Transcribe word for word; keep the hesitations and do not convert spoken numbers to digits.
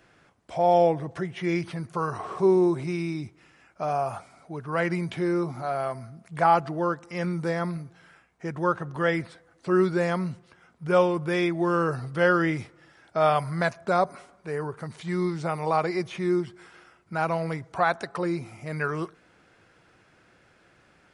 Paul's appreciation for who he uh, was writing to, um, God's work in them, His work of grace through them. Though they were very uh, messed up, they were confused on a lot of issues, not only practically in their